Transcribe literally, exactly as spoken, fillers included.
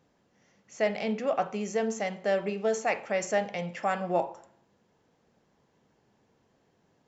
Saint Andrew Autism Centre Riverside Crescent and Chuan Walk